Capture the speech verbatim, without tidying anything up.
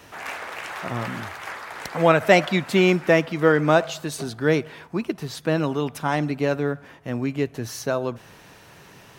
Um, I want to thank you, team. Thank you very much. This is great. We get to spend a little time together, and we get to celebrate.